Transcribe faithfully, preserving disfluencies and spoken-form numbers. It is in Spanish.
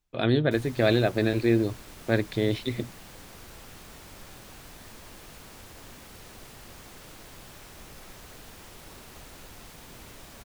A mí me parece que vale la pena el riesgo, porque